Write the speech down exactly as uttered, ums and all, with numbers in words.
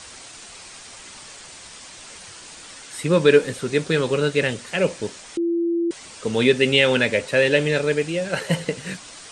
Sí, pues, pero en su tiempo yo me acuerdo que eran caros, pues. Como yo tenía una cachada de láminas repetidas,